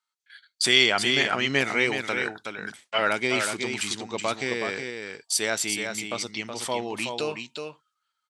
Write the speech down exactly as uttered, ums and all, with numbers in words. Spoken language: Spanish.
Sí, a mí me, Sí, a a mí mí me a mí re me gusta re leer. gusta leer. La verdad que La verdad que disfruto disfruto muchísimo. Capaz muchísimo. Capaz que que sea sea así mi así mi pasatiempo pasatiempo favorito. favorito.